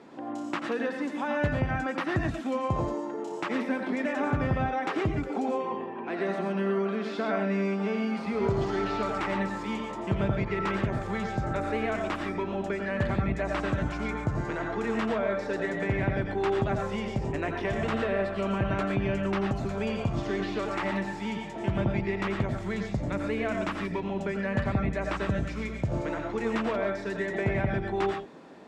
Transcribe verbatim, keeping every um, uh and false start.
So just if I mean I'm a tennis wall. It's a pin that have me, but I keep it cool. I just wanna roll it shiny, yeah, easy, oh. Straight shots in the sea, you might be there, make a freeze. I say I'm a team, but more than I can make that send a tree. When I put in work, so they bay, I'm a go overseas. And I can't be less, no man, I mean, you know it to me. Straight shots in the sea, you might be there, make a freeze. I say I'm a team, but more than I can make that send a tree. When I put in work, so they bay, I'm a go